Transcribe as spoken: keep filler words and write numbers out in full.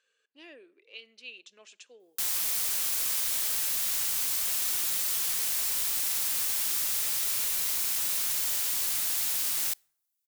No, indeed, not at all.